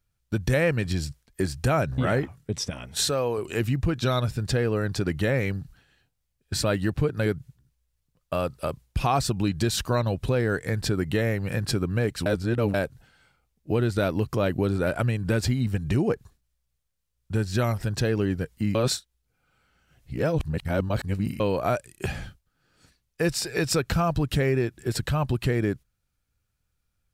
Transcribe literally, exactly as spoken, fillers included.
the damage is is done, right? Yeah, it's done. So if you put Jonathan Taylor into the game, it's like you're putting a, a, a possibly disgruntled player into the game, into the mix. As it at, what does that look like? What is that? I mean, does he even do it? Does Jonathan Taylor either us? Yeah, oh, I. It's it's a complicated it's a complicated